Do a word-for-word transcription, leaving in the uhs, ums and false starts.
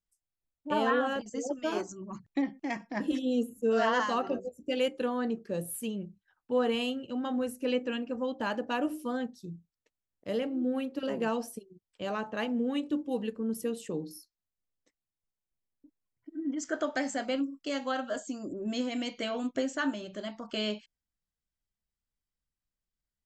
Ela Palavras, isso toca mesmo. isso, ela toca Palavras. música eletrônica, sim. Porém, uma música eletrônica voltada para o funk. Ela é muito Pô, legal, sim. Ela atrai muito público nos seus shows. disso que eu estou percebendo, porque agora, assim, me remeteu a um pensamento, né? Porque